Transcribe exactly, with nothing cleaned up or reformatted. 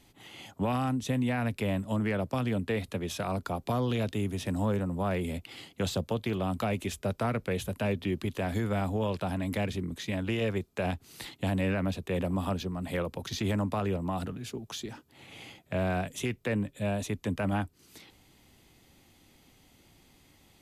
Vaan sen jälkeen on vielä paljon tehtävissä, alkaa palliatiivisen hoidon vaihe, jossa potilaan kaikista tarpeista täytyy pitää hyvää huolta, hänen kärsimyksiään lievittää ja hänen elämänsä tehdä mahdollisimman helpoksi. Siihen on paljon mahdollisuuksia. Sitten, sitten tämä